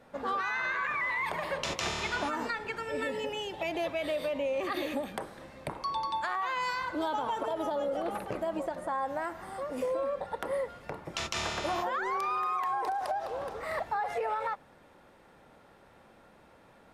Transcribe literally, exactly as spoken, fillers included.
Kita menang, kita menang ini. Pede, pede, pede. Ah, nggak apa, kita bisa lurus, kita bisa ke sana. Oh, sih banget.